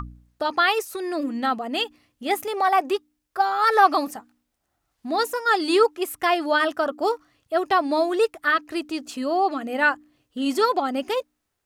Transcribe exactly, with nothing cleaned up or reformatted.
तपाईँ सुन्नुहुन्न भने यसले मलाई दिक्क लगाउँछ। मसँग ल्युक स्काइवाल्करको एउटा मौलिक आकृति थियो भनेर हिजो भनेकै।